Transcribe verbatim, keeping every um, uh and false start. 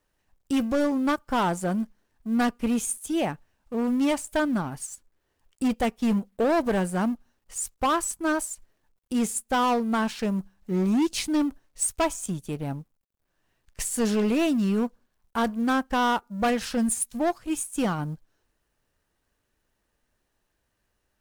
и был наказан на кресте вместо нас, и таким образом спас нас и стал нашим личным Спасителем. К сожалению, однако большинство христиан